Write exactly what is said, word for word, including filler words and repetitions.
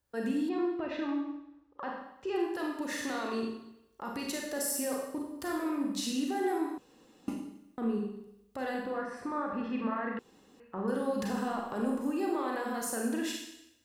मदीयं पशुम् अत्यन्तं पुष्णामि, अपि च तस्य उत्तमं जीवनं अस्मि, परन्तु अस्माभिः मार्गे अवरोधः अनुभूयमानः सन्दृश्यते।